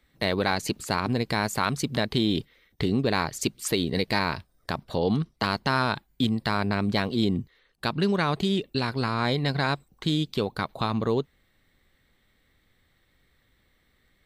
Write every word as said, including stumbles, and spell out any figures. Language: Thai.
แต่เวลา สิบสามนาฬิกาสามสิบนาทีถึงเวลา สิบสี่นาฬิกากับผมตาต้าอินตานามยางอินกับเรื่องราวที่หลากหลายนะครับที่เกี่ยวกับความรู้